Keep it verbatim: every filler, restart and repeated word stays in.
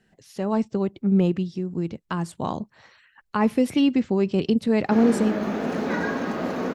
So I thought maybe you would as well. I firstly, before we get into it, I want to say